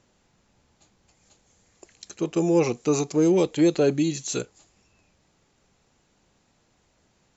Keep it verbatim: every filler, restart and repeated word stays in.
кто то может то за твоего ответа обидеться